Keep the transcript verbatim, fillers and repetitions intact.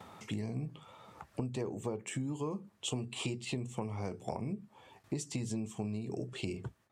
spielen und der Ouvertüre zum Käthchen von Heilbronn ist die Sinfonie Op.